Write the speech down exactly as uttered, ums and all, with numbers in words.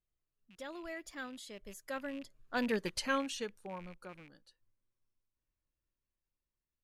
Delaware Township is governed under the Township form of government.